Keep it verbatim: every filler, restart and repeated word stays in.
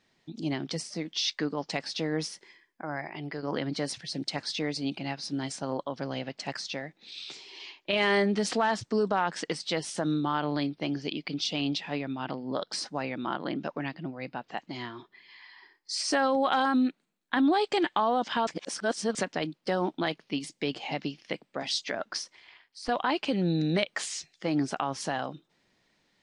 you know, just search Google textures or and Google images for some textures, and you can have some nice little overlay of a texture. And this last blue box is just some modeling things that you can change how your model looks while you're modeling, but we're not going to worry about that now. So um, I'm liking all of how this looks, except I don't like these big, heavy, thick brush strokes. So I can mix things also.